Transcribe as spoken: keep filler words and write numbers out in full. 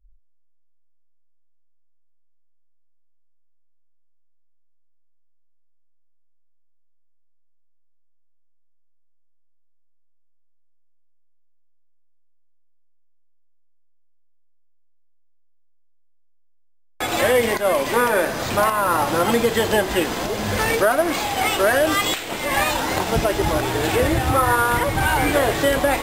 There you go. Good. Smile. Now let me get just them two. Brothers? Friends? Looks like your buddy. Give me a smile. You gotta stand back.